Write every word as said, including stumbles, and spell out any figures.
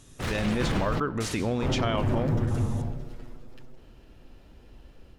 Then Miss Margaret was the only child home.